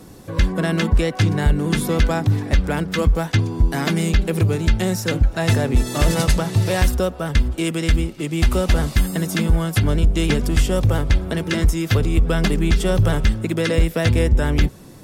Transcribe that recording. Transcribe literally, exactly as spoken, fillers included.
When I no get in, I no supper. I plan proper. I make everybody answer like I be all up. Where I stop am, hey baby, baby, cup am. Anything you want, money day, yeah, to shop am. Money plenty for the bank, baby, chop am. Make it better if I get time, you